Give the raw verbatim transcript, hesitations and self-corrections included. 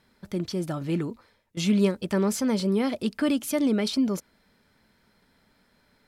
certaines pièces d'un vélo. Julien est un ancien ingénieur et collectionne les machines dans